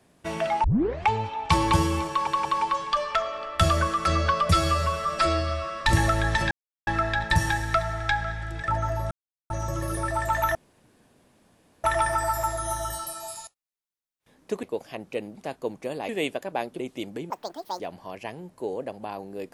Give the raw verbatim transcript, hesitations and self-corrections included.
Thưa quý vị, cuộc hành trình chúng ta cùng trở lại quý vị và các bạn đi tìm bí mật giọng họ rắn của đồng bào người